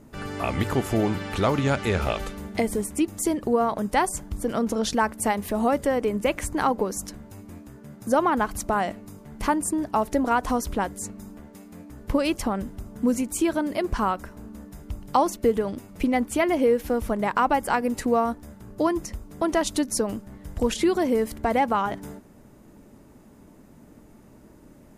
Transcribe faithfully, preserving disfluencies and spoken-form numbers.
Am Mikrofon Claudia Erhardt. Es ist siebzehn Uhr und das sind unsere Schlagzeilen für heute, den sechsten August. Sommernachtsball. Tanzen auf dem Rathausplatz. Poeton. Musizieren im Park. Ausbildung. Finanzielle Hilfe von der Arbeitsagentur. Und Unterstützung. Broschüre hilft bei der Wahl.